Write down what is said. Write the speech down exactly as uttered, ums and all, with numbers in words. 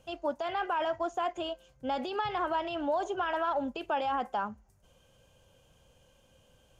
તે પોતાના બાળકો સાથે નદીમાં નહાવાની મોજ માણવા ઉમટી પડ્યા હતા।